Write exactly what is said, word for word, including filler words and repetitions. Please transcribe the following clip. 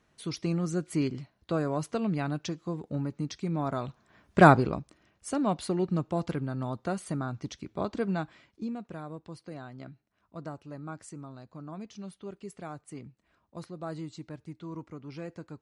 suštinu za cilj. To je uostalom Janačekov umetnički moral. Pravilo. Samo apsolutno potrebna nota, semantički potrebna, ima pravo postojanja. Odatle maksimalna ekonomičnost u orkestraciji. Oslobađajući partituru produžetaka